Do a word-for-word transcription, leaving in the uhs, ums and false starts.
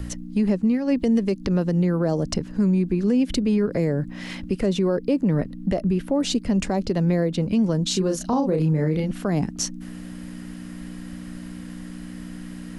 You have nearly been the victim of a near relative, whom you believe to be your heir, because you are ignorant that before she contracted a marriage in England, she was already married in France.